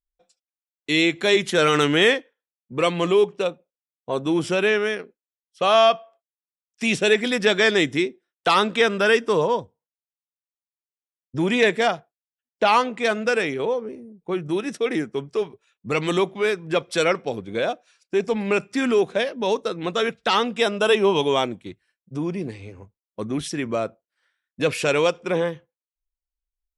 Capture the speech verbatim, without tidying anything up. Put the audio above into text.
एक ही चरण में ब्रह्मलोक तक, और दूसरे में सब, तीसरे के लिए जगह नहीं थी, टांग के अंदर ही तो हो। दूरी है क्या? टांग के अंदर ही हो, कोई दूरी थोड़ी है। तुम तो ब्रह्मलोक में जब चरण पहुंच गया तो ये तो मृत्यु लोक है, बहुत, मतलब एक टांग के अंदर ही हो भगवान की, दूरी नहीं हो। और दूसरी बात, जब सर्वत्र हैं